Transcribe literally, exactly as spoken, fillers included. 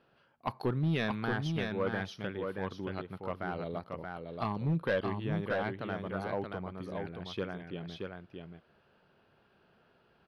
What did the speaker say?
akkor milyen akkor más milyen megoldás felé fordulhatnak a vállalatok? A, vállalatok. a munkaerőhiányra általában az automatizálás jelenti a